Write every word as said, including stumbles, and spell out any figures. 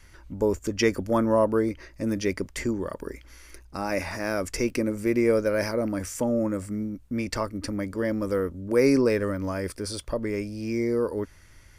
both the Jacob one robbery and the Jacob two robbery. I have taken a video that I had on my phone of me talking to my grandmother way later in life. This is probably a year or